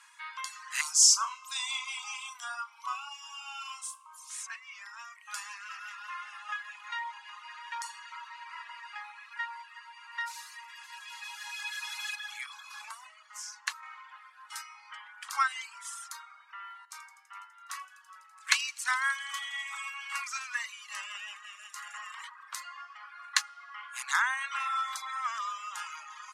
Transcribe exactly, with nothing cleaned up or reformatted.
And something I must say out loud. You once, twice, three times a lady, and I love